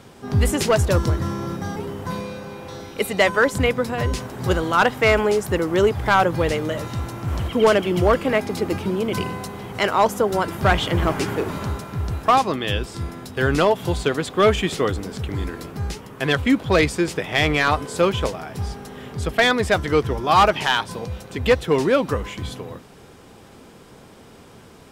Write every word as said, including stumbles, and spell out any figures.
This is West Oakland. It's a diverse neighborhood with a lot of families that are really proud of where they live, who want to be more connected to the community and also want fresh and healthy food. Problem is, there are no full-service grocery stores in this community, and there are few places to hang out and socialize. So families have to go through a lot of hassle to get to a real grocery store.